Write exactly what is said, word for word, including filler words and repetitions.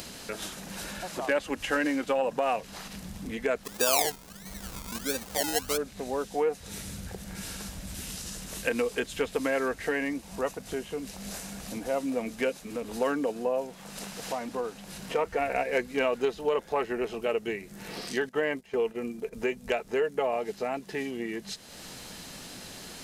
But that's what training is all about. You got the bell, you got plenty of birds to work with, and it's just a matter of training, repetition, and having them get and learn to love to find birds. Chuck, I, I, you know, this what a pleasure this has got to be. Your grandchildren, they got their dog. It's on T V. It's